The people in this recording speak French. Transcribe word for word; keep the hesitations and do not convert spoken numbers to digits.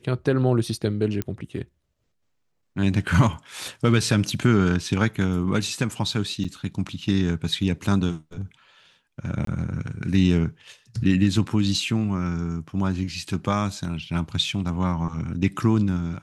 tellement le système belge est compliqué. Ouais, d'accord. Ouais, bah, c'est un petit peu. euh, C'est vrai que ouais, le système français aussi est très compliqué euh, parce qu'il y a plein de. euh, les, euh, les, les oppositions, euh, pour moi, elles n'existent pas. C'est un- j'ai l'impression d'avoir euh, des clones euh,